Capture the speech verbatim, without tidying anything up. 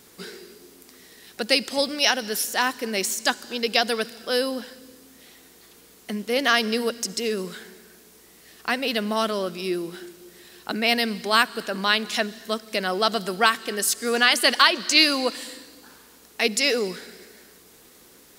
But they pulled me out of the sack and they stuck me together with glue. And then I knew what to do. I made a model of you, a man in black with a Mein Kampf look and a love of the rack and the screw. And I said, I do, I do.